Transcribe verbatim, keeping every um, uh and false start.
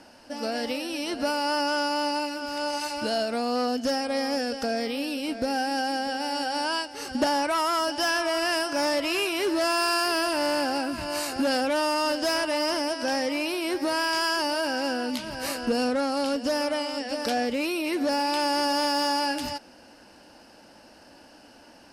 قریبا برادر قریبا برادر قریبا برادر قریبا برادر قریبا